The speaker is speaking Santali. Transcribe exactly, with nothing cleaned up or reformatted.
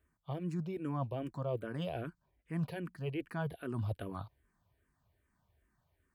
ᱟᱢ ᱡᱩᱫᱤ ᱱᱚᱣᱟ ᱵᱟᱢ ᱠᱚᱨᱟᱣ ᱫᱟᱲᱮᱭᱟᱜᱼᱟ, ᱮᱱᱠᱷᱟᱱ ᱠᱨᱮᱰᱤᱴ ᱠᱟᱨᱰ ᱟᱞᱚᱢ ᱦᱟᱛᱟᱣᱟ ᱾